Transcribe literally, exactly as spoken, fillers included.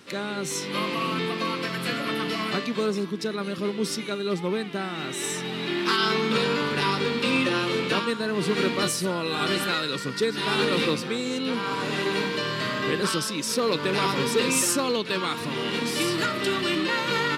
Aquí podrás escuchar la mejor música de los noventas. También daremos un repaso a la década de los ochenta, los dos mil. Pero eso sí, solo temazos, ¿eh? Solo temazos.